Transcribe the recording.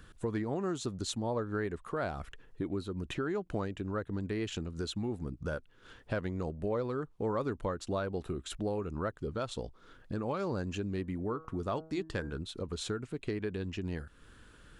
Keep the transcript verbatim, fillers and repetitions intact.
For the owners of the smaller grade of craft, it was a material point in recommendation of this movement that, having no boiler or other parts liable to explode and wreck the vessel, an oil engine may be worked without the attendance of a certificated engineer.